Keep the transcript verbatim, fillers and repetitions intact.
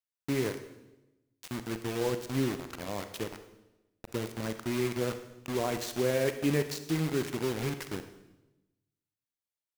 Here, towards you, Archer. Does my creator, do I swear inextinguishable hatred?